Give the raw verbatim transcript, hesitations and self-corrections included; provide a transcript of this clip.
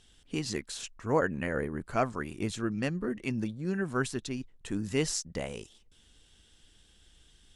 His extraordinary recovery is remembered in the university to this day.